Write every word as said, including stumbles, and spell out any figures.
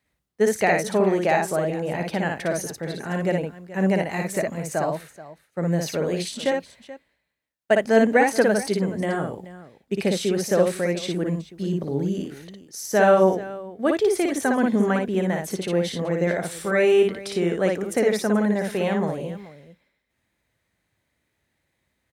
this guy is totally gaslighting me. I cannot trust this person. I'm going to, I'm going to exit myself from this relationship. But the rest of us didn't know because she was so afraid she wouldn't be believed. So what do you say to someone who might be in that situation where they're afraid to, like, let's say there's someone in their family